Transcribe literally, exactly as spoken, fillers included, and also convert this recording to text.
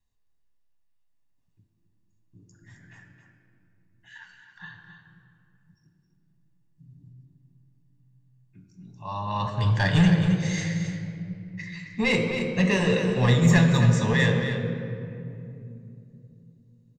哦，明白，因为因为那个我印象中所谓的